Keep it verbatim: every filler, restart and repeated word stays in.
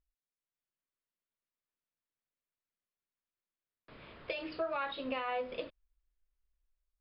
Thanks for watching, guys. If